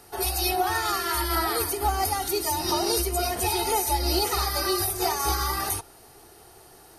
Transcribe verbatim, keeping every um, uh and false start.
こんにちは。こんにちは要记得，こんにちは就是日本你好的意思啊。